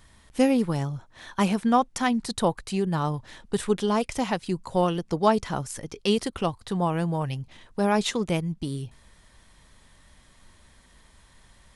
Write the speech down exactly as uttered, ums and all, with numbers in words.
Very well. I have not time to talk to you now, but would like to have you call at the White House at eight o'clock tomorrow morning, where I shall then be.